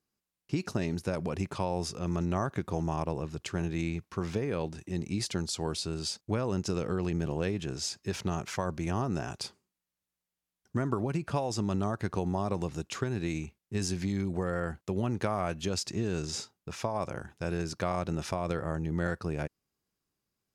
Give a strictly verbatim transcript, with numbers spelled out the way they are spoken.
He claims that what he calls a monarchical model of the Trinity prevailed in Eastern sources well into the early Middle Ages, if not far beyond that. Remember, what he calls a monarchical model of the Trinity is a view where the one God just is the Father. That is, God and the Father are numerically identical.